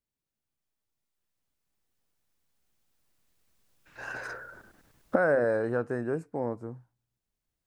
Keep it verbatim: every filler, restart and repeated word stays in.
É, já tem dois pontos.